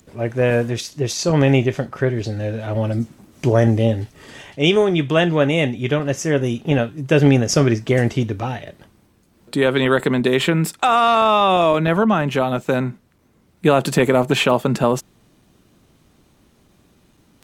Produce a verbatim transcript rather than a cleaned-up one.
Like the there's there's so many different critters in there that I want to blend in. And even when you blend one in, you don't necessarily, you know, it doesn't mean that somebody's guaranteed to buy it. Do you have any recommendations? Oh, never mind, Jonathan. You'll have to take it off the shelf and tell us.